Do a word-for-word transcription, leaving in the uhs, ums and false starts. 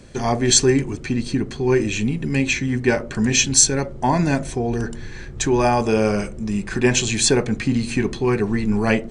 Obviously, with P D Q deploy, is you need to make sure you've got permissions set up on that folder to allow the, the credentials you've set up in P D Q deploy to read and write